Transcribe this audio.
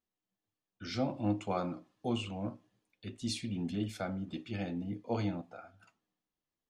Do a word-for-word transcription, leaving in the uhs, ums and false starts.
Jean-Antoine Hozouin est issu d'une vieille famille des Pyrénées orientales.